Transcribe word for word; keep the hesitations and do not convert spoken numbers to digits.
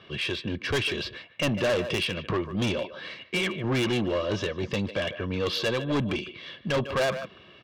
delicious, nutritious, and dietitian-approved meal. It really was everything Factor Meals said it would be. No prep,